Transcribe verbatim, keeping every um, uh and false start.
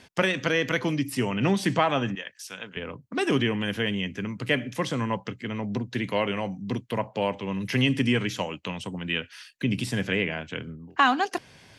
pre, pre, precondizione, non si parla degli ex, è vero. A me devo dire non me ne frega niente, non, perché forse non ho, perché non ho brutti ricordi, non ho brutto rapporto, non c'è niente di irrisolto, non so come dire. Quindi chi se ne frega. Cioè... Ah, un'altra